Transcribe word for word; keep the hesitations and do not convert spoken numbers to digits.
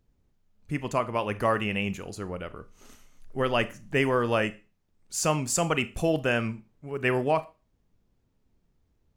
people talk about like guardian angels or whatever, where like they were like some somebody pulled them. They were walk.